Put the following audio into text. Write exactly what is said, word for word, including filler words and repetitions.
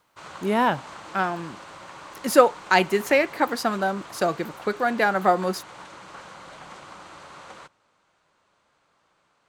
Yeah. Um, so I did say I'd cover some of them, so I'll give a quick rundown of our most